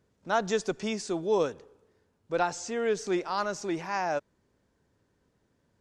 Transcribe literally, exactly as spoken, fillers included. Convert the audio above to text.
Not just a piece of wood, but I seriously, honestly have